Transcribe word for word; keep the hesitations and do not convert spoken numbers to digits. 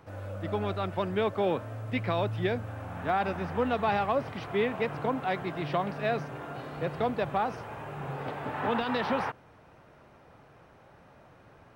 Die gucken wir uns an von Mirko Dickhaut hier. Ja, das ist wunderbar herausgespielt. Jetzt kommt eigentlich die Chance erst. Jetzt kommt der Pass und dann der Schuss.